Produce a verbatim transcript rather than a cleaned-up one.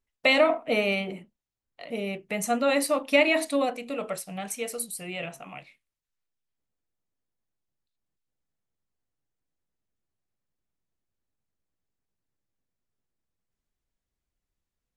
Pero eh, eh, pensando eso, ¿qué harías tú a título personal si eso sucediera, Samuel?